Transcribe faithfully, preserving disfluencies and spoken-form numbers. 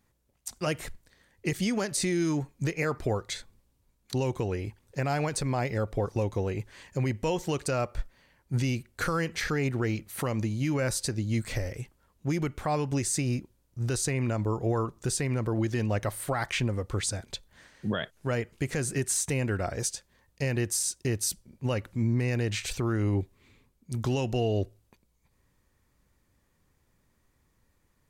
like if you went to the airport locally and I went to my airport locally and we both looked up the current trade rate from the U S to the U K, we would probably see the same number or the same number within like a fraction of a percent. Right. Right. Because it's standardized and it's it's like managed through global